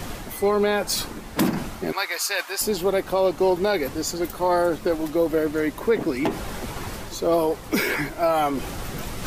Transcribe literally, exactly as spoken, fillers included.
floor mats. And like I said, this is what I call a gold nugget. This is a car that will go very, very quickly. So, um,